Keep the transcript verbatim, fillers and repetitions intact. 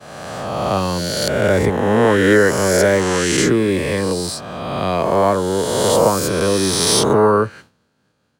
Um, I think Memorial Year at Gonzaga, where he truly handles uh, a lot of responsibilities as a scorer.